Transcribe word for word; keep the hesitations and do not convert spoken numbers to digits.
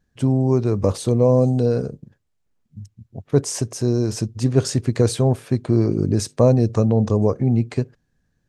Tout de Barcelone. euh, En fait, cette, euh, cette diversification fait que l'Espagne est un endroit unique